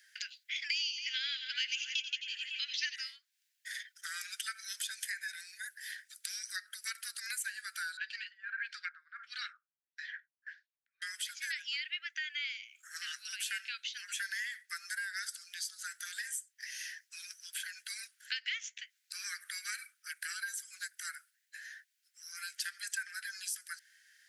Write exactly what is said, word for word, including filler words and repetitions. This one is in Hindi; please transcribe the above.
अगस्त, दो अक्टूबर अठारह सौ उनहत्तर और छब्बीस जनवरी उन्नीस सौ पचास।